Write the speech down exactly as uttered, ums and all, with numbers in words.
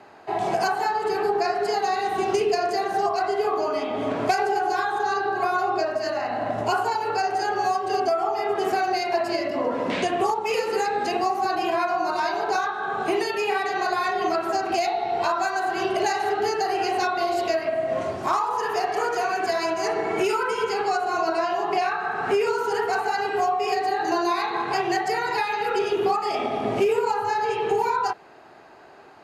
असांजो जेको कल्चर आहे सिंधी कल्चर सो अॼु जो कोन्हे, पंज हज़ार साल पुराणो कल्चर आहे। असांजो कल्चर मोहन जो दड़ो में बि ॾिसण में अचे थो त टोपी हज़रत जेको असां ॾिहाड़ो मल्हायूं था, हिन ॾिहाड़े मल्हाइण जो मक़सद खे आका नसरीन इलाही सुठे तरीक़े सां पेश करे। ऐं सिर्फ़ु एतिरो चवणु चाहींदसि, इहो ॾींहुं जेको असां मल्हायूं पिया, इहो सिर्फ़ु असांजी टोपी हज़रत मल्हाइण ऐं नचण ॻाइण जो ॾींहुं कोन्हे, इहो